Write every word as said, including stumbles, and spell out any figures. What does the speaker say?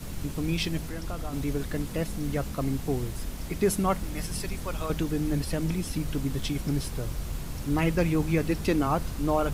Information if Priyanka Gandhi will contest in the upcoming polls. It is not necessary for her to win an assembly seat to be the Chief Minister. Neither Yogi Adityanath nor